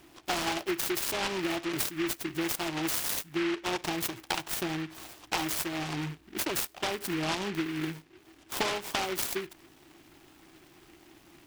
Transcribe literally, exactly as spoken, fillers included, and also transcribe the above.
Uh, it's a song that is used to just have us do all kinds of action. As um, this was quite young, the four, five, six